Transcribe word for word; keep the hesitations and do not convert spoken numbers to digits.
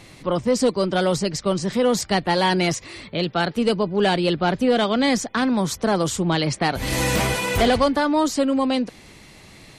Proceso contra los exconsejeros catalanes. El Partido Popular y el Partido Aragonés han mostrado su malestar. Te lo contamos en un momento.